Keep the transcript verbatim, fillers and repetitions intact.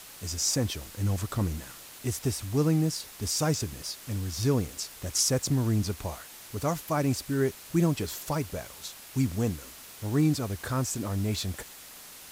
is essential in overcoming them. It's this willingness, decisiveness, and resilience that sets Marines apart. With our fighting spirit, we don't just fight battles, we win them. Marines are the constant our nation...